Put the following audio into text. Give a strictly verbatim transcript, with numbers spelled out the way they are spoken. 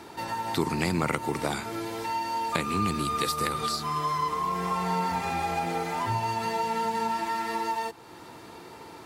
Tornem a recordar en una nit d'estels.